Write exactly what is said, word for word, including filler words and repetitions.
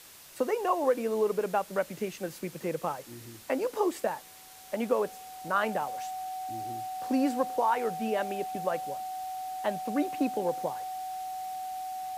So they know already a little bit about the reputation of the sweet potato pie. Mm-hmm. And you post that, and you go, it's nine dollars. Mm-hmm. Please reply or D M me if you'd like one. And three people replied.